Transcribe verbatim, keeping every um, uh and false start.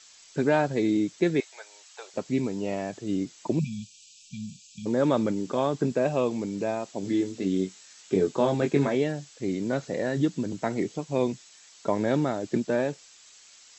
Thực ra thì cái việc mình tự tập gym ở nhà thì cũng được. Ừm, nếu mà mình có kinh tế hơn mình ra phòng gym thì, kiểu, có mấy cái máy á, thì nó sẽ giúp mình tăng hiệu suất hơn. Còn nếu mà kinh tế